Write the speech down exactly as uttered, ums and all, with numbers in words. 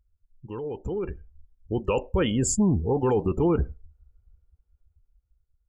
Glåtor. Hun datt på isen og glådde Tor.